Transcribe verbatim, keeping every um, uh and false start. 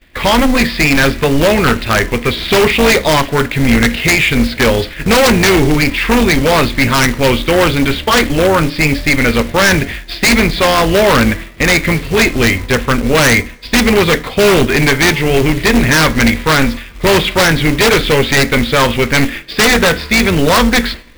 Commonly seen as the loner type with the socially awkward communication skills. No one knew who he truly was behind closed doors, and despite Lauren seeing Stephen as a friend, Stephen saw Lauren in a completely different way. Stephen was a cold individual who didn't have many friends. Close friends who did associate themselves with him stated that Stephen loved ex-